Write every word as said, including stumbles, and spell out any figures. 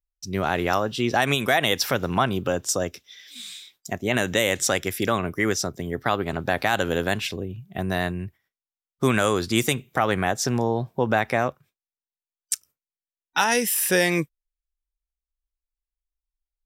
new ideologies. I mean, granted, it's for the money, but it's like at the end of the day, it's like if you don't agree with something, you're probably going to back out of it eventually. And then who knows? Do you think probably Matsson will, will back out? I think